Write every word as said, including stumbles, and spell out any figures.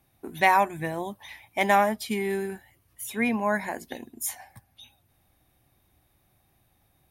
vaudeville and on to three more husbands.